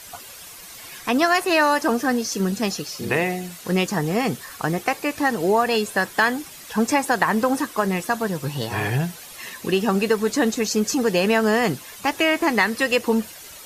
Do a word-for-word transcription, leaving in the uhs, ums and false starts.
안녕하세요. 정선희 씨, 문천식 씨. 네. 오늘 저는 어느 따뜻한 오월에 있었던 경찰서 난동 사건을 써보려고 해요. 네. 우리 경기도 부천 출신 친구 네 명은 따뜻한 남쪽의 봄